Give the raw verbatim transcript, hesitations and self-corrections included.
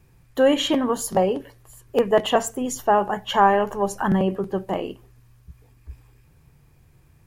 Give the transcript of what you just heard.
Tuition was waived if the trustees felt a child was unable to pay.